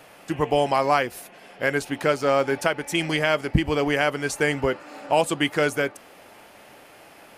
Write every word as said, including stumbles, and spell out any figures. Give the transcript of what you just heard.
Super Bowl in my life. And it's because of uh, the type of team we have, the people that we have in this thing, but also because that